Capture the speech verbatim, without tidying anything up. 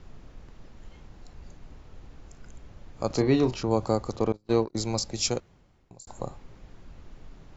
А ты видел чувака, который сделал из москвича Москва?